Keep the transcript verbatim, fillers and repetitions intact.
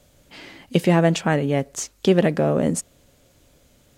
If you haven't tried it yet, give it a go and